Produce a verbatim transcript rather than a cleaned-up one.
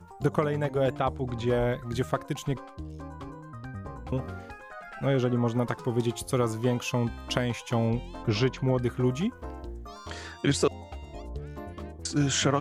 do kolejnego etapu, gdzie, gdzie faktycznie, no jeżeli można tak powiedzieć, coraz większą częścią żyć młodych ludzi. Wiesz co, szeroki